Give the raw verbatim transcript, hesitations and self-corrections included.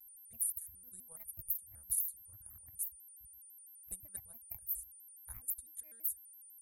It's truly one of Instagram's superpowers. Think of it like this. As teachers,